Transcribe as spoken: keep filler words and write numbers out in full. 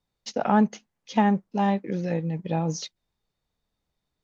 İşte antik kentler üzerine birazcık.